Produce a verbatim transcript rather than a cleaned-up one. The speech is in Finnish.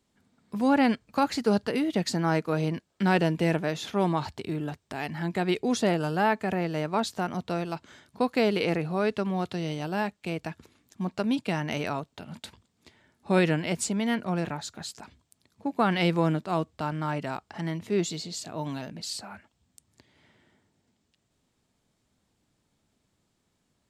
Vuoden kaksituhattayhdeksän aikoihin Naidan terveys romahti yllättäen. Hän kävi useilla lääkäreillä ja vastaanotoilla, kokeili eri hoitomuotoja ja lääkkeitä, mutta mikään ei auttanut. Hoidon etsiminen oli raskasta. Kukaan ei voinut auttaa Naidaa hänen fyysisissä ongelmissaan.